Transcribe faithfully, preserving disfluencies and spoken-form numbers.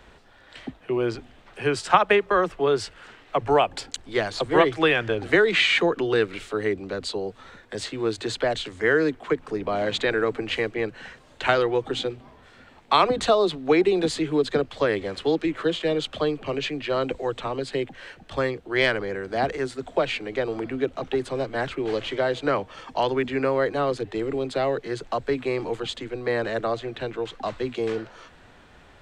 who was whose top eight berth was abrupt. Yes, abruptly very, ended. Very short-lived for Hayden Bedsole, as he was dispatched very quickly by our Standard Open champion, Tyler Wilkerson. Omnitel is waiting to see who it's going to play against. Will it be Chris Janis playing Punishing Jund or Thomas Hake playing Reanimator? That is the question. Again, when we do get updates on that match, we will let you guys know. All that we do know right now is that David Winsauer is up a game over Stephen Mann. Ad Nauseam Tendrils up a game